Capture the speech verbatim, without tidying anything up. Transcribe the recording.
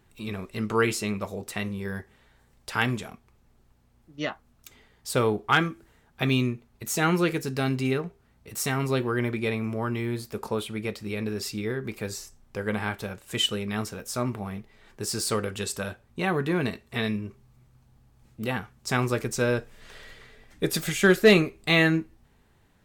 you know, embracing the whole ten year time jump. Yeah. So I'm, I mean, it sounds like it's a done deal. It sounds like we're going to be getting more news the closer we get to the end of this year, because they're going to have to officially announce it at some point. This is sort of just a, yeah, we're doing it. And yeah, it sounds like it's a, it's a for sure thing. And